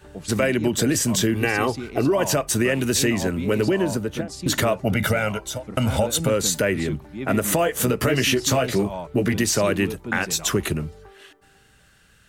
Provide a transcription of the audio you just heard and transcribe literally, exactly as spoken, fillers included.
It's available to listen to now and right up to the end of the season, when the winners of the Champions Cup will be crowned at Tottenham Hotspur Stadium, and the fight for the Premiership title will be decided at Twickenham.